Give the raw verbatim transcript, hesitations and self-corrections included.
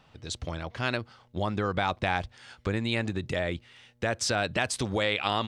at this point. I'll kind of wonder about that. But in the end of the day, that's uh, that's the way I'm